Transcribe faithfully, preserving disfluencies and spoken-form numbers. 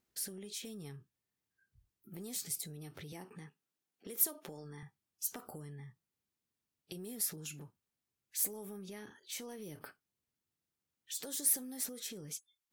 С увлечением. Внешность у меня приятная. Лицо полное, спокойное. Имею службу. Словом, я человек. Что же со мной случилось?